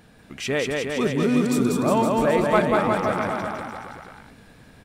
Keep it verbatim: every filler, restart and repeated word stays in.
Ricochet, we move to the wrong place.